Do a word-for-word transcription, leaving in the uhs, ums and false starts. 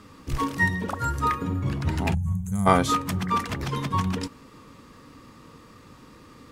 Oh, gosh.